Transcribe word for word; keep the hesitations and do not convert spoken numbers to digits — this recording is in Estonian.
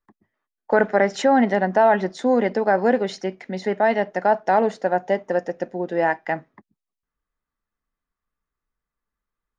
Korporatsioonidel on tavaliselt suur ja tugev võrgustik, mis võib aidata katta alustavate ettevõtete puudujääke.